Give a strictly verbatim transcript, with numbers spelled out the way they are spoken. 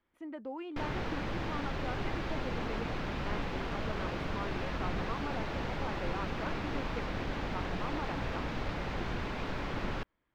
de Doğu illerde kuvvetli sağanak yağışa dikkat edilmeli. Mersin, Adana, Osmaniye, Kahramanmaraş'ta Hatay'da yağışlar kuvvetli. Kahramanmaraş'ta